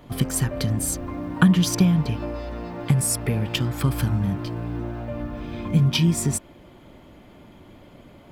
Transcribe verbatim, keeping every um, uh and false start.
of acceptance, understanding, and spiritual fulfillment. In Jesus'